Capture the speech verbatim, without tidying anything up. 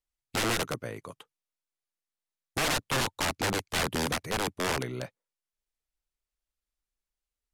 ja mörköpeikot. Uudet tulokkaat levittäytyivät eri puolille.